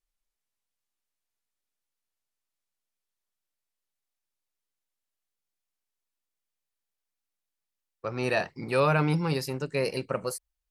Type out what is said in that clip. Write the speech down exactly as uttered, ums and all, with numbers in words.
Pues mira, yo ahora mismo yo siento que el propósito